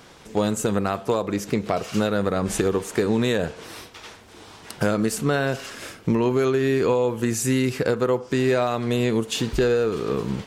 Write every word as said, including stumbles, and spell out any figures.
Spojencem v NATO a blízkým partnerem v rámci Evropské unie. My jsme mluvili o vizích Evropy a my určitě